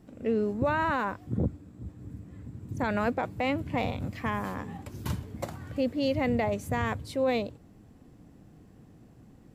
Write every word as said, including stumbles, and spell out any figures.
หรือว่าสาวน้อยปะแป้งแผลงค่ะพี่ๆท่านใดทราบช่วย